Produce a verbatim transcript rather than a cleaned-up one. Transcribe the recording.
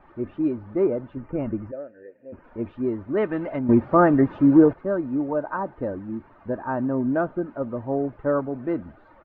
If she is dead, she can't exonerate me. If she is living and we find her, she will tell you what I tell you, that I know nothing of the whole terrible business.